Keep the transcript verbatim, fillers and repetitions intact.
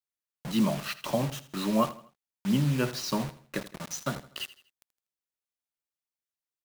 Dimanche trente juin mille neuf cent quatre-vingt-cinq.